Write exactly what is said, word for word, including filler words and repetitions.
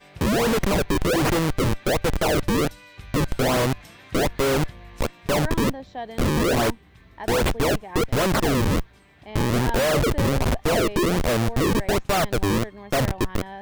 the shut-in at the Fleet Academy. And uh, this is a fourth grade in Western North Carolina.